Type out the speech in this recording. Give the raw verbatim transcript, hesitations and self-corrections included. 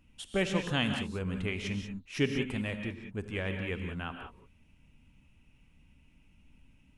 Special kinds of limitation should be connected with the idea of monopoly.